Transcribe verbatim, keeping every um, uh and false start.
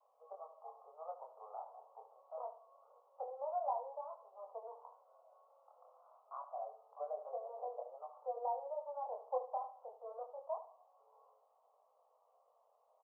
Pero ¿por qué no la controlamos? ¿Por qué sabes? Primero la ira no es enojo. Ah, caray. ¿Cuál es la diferencia entre ira y enojo? Que la ira es una respuesta fisiológica